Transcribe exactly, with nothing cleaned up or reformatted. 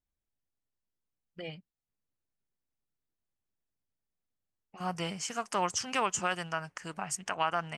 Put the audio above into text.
네. 아, 네. 시각적으로 충격을 줘야 된다는 그 말씀이 딱 와닿네요.